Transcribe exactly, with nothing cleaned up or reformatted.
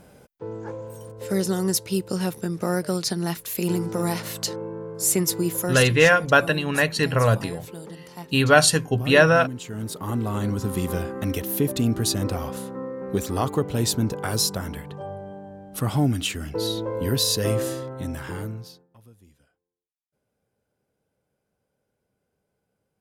For as long as people have been burgled and left feeling bereft, since we first... La idea va tenir un èxit relatiu i va ser copiada insurance online with Aviva and get fifteen percent off with lock replacement as standard. For home insurance, you're safe in the hands